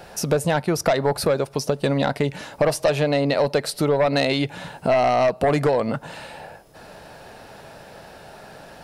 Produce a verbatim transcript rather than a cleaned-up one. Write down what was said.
Bez nějakého skyboxu je to v podstatě jenom nějaký roztažený, neotexturovaný uh, polygon.